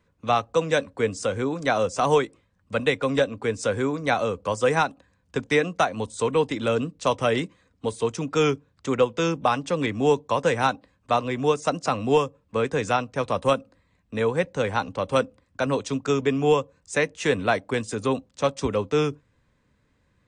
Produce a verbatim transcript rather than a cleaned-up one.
và công nhận quyền sở hữu nhà ở xã hội. Vấn đề công nhận quyền sở hữu nhà ở có giới hạn. Thực tiễn tại một số đô thị lớn cho thấy một số chung cư, chủ đầu tư bán cho người mua có thời hạn và người mua sẵn sàng mua với thời gian theo thỏa thuận. Nếu hết thời hạn thỏa thuận, căn hộ chung cư bên mua sẽ chuyển lại quyền sử dụng cho chủ đầu tư.